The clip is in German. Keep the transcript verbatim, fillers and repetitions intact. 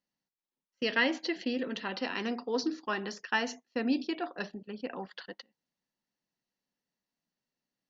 Sie reiste viel und hatte einen großen Freundeskreis, vermied jedoch öffentliche Auftritte.